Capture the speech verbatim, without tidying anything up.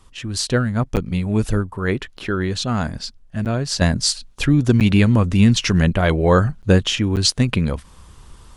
She was staring up at me with her great, curious eyes, and I sensed, through the medium of the instrument I wore, that she was thinking of